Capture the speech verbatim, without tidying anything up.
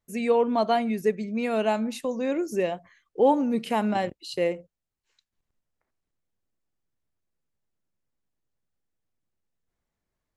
yormadan yüzebilmeyi öğrenmiş oluyoruz ya. O mükemmel bir şey.